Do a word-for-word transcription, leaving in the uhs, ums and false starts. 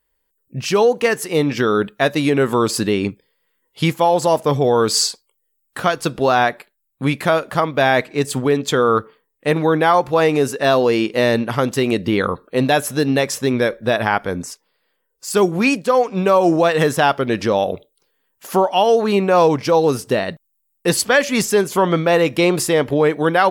Joel gets injured at the university. He falls off the horse. Cut to black. We cu- come back. It's winter. And we're now playing as Ellie and hunting a deer. And that's the next thing that, that happens. So we don't know what has happened to Joel. For all we know, Joel is dead. Especially since from a meta game standpoint, we're now